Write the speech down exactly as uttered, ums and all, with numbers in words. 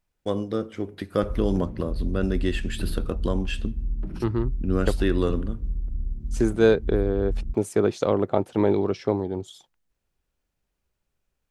Konuda çok dikkatli olmak lazım. Ben de geçmişte sakatlanmıştım. Hı hı. Ya, Üniversite yıllarımda. siz de e, fitness ya da işte ağırlık antrenmanıyla uğraşıyor muydunuz?